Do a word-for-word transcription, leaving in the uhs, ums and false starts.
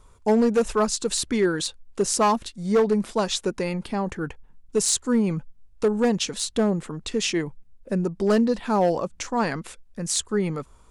Only the thrust of spears, the soft, yielding flesh that they encountered, the scream, the wrench of stone from tissue, and the blended howl of triumph and scream of